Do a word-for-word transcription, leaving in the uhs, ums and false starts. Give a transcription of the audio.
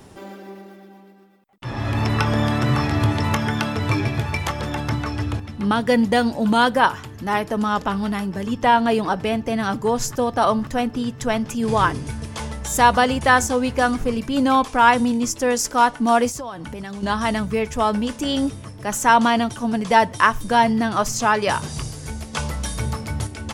Magandang umaga! Narito mga pangunahing balita ngayong twenty ng Agosto taong twenty twenty-one. Sa balita sa wikang Filipino, Prime Minister Scott Morrison pinangunahan ng virtual meeting kasama ng komunidad Afghan ng Australia.